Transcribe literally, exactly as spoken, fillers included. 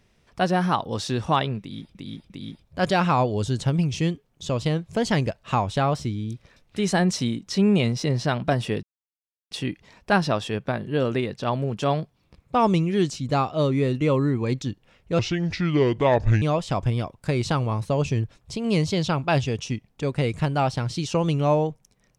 大家好，我是华映迪迪迪。大家好，我是陈品勋。首先分享一个好消息，第三期青年线上办学区大小学办热烈招募中，报名日期到二月六日为止。有兴趣的大朋友小朋友可以上网搜寻青年线上办学区，就可以看到详细说明咯。